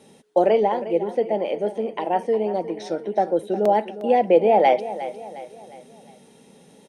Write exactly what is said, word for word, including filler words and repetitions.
Horrela, geruzetan edozein arrazoirengatik sortutako zuloak ia berehala esti.